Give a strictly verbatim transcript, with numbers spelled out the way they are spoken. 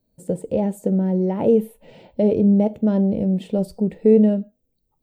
das erste Mal live äh, in Mettmann im Schloss Gut Höhne.